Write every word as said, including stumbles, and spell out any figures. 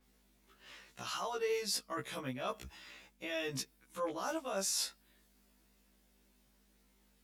The holidays are coming up, and for a lot of us,